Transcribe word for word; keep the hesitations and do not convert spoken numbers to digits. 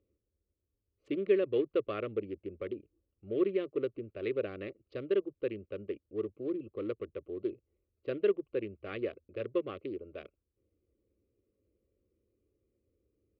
சிங்கள பௌத்த பாரம்பரியத்தின்படி மோரியா குலத்தின் தலைவரான சந்திரகுப்தரின் தந்தை ஒரு போரில் கொல்லப்பட்ட போது சந்திரகுப்தரின் தாயார் கர்ப்பமாக இருந்தார்.